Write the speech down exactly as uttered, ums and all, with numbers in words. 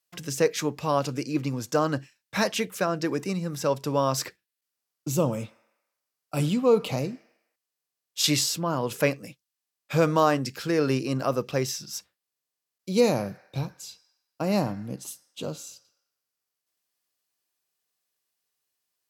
After the sexual part of the evening was done, Patrick found it within himself to ask, "Zoe, are you okay?" She smiled faintly, her mind clearly in other places. "Yeah, Pat, I am. It's just..."